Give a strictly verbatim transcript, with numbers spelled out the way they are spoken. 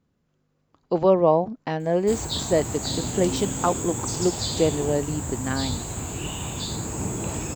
Overall, analysts said the inflation outlook looks generally benign.